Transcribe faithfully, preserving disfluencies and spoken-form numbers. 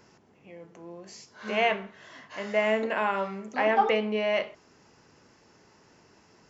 Mee-Rebus damn and then um Ayam-Penyet